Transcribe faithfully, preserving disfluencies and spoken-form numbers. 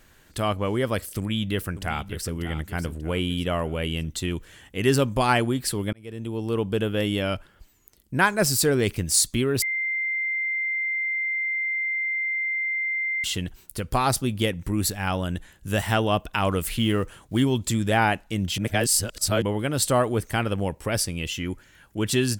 talk about. We have like three different three topics different that we're going to kind of wade our way into. It is a bye week, so we're going to get into a little bit of a, uh, not necessarily a conspiracy, to possibly get Bruce Allen the hell up out of here. We will do that in June, but we're going to start with kind of the more pressing issue, which is